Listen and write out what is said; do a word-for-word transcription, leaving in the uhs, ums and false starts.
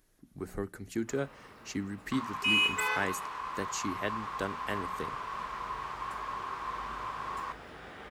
With her computer, she repeatedly emphasized that she hadn't done anything.